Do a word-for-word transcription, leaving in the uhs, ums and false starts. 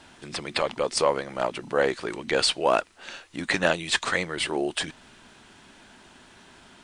And then we talked about solving them algebraically. Well, guess what? You can now use Cramer's rule to